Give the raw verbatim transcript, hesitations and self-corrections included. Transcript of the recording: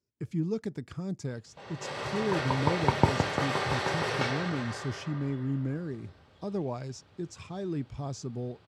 If you look at the context, it's clear the motive was to protect the woman so she may remarry. Otherwise, it's highly possible